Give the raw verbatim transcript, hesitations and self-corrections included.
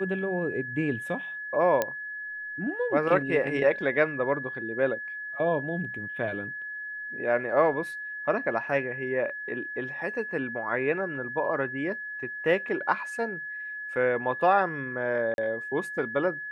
ده اللي هو الديل صح؟ اه. وعايز أقولك ممكن هي هي يعني. اكله جامده برضو، خلي بالك. اه ممكن فعلا. يعني اه بص، هقولك على حاجه، هي ال- الحتت المعينه من البقره ديت تتاكل احسن في مطاعم، آه، في وسط البلد.